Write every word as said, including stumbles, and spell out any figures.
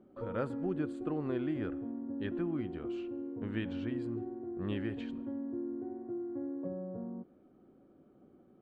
Разбудит струнный лир, и ты уйдешь, ведь жизнь не вечна.